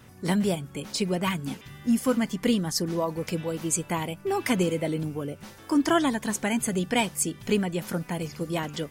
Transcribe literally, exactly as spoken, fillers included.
L'ambiente ci guadagna. Informati prima sul luogo che vuoi visitare, non cadere dalle nuvole. Controlla la trasparenza dei prezzi prima di affrontare il tuo viaggio